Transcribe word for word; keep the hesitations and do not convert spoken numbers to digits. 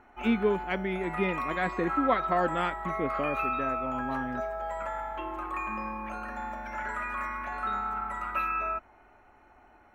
Eagles, I mean, again, like I said, if you watch Hard Knocks, you feel sorry for daggone Lions.